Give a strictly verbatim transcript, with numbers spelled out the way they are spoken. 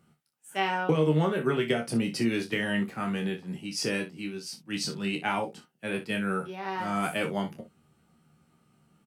So well, the one that really got to me too is Darren commented, and he said he was recently out at a dinner yes. uh, at one point.